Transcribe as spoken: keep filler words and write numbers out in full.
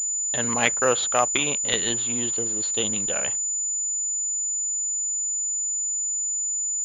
In microscopy, it is used as a staining dye.